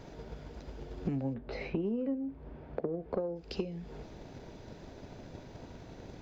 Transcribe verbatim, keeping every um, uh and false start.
мультфильм куколки.